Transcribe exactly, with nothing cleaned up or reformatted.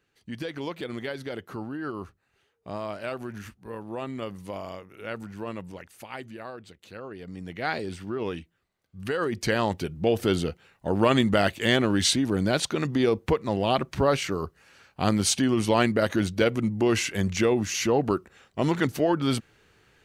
you take a look at him, the guy's got a career uh, average uh, run of uh, average run of like five yards a carry. I mean, the guy is really very talented, both as a, a running back and a receiver, and that's going to be a, putting a lot of pressure on the Steelers linebackers, Devin Bush and Joe Schobert. I'm looking forward to this.